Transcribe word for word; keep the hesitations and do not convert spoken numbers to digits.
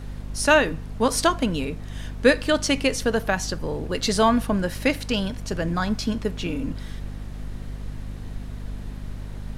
So, what's stopping you? Book your tickets for the festival, which is on from the fifteenth to the nineteenth of June.